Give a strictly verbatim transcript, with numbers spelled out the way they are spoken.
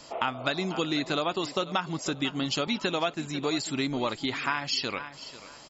اولین قله تلاوت استاد محمود صدیق منشاوی، تلاوت زیبای سوره مبارکه حشر.